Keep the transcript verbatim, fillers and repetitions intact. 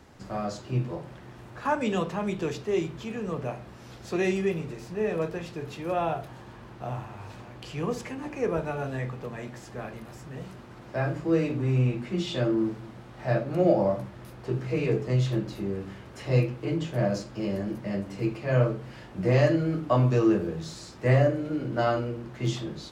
God's people. 神の民として生きるのだ。それゆえにですね、私たちはあ気をつけなければならないことがいくつかありますね。Thankfully, we Christians have more to pay attention to, take interest in, and take care of than unbelievers, than non-Christians.